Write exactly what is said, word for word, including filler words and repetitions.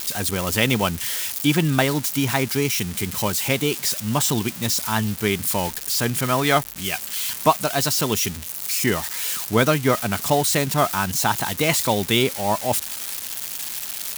as well as anyone. Even mild dehydration can cause headaches, muscle weakness and brain fog. Sound familiar? Yeah. But there is a solution. Pure. Whether you're in a call centre and sat at a desk all day or off